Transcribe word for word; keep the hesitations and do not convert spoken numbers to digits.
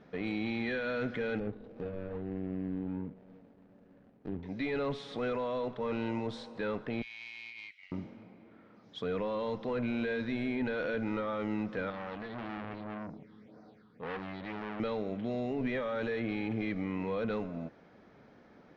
إياك نستعين اهدنا الصراط المستقيم صراط الذين أنعمت عليهم غير المغضوب عليهم ولا الضالين.